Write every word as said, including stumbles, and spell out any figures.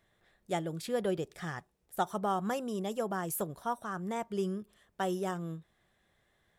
อย่าหลงเชื่อโดยเด็ดขาดสคบไม่มีนโยบายส่งข้อความแนบลิงก์ไปยัง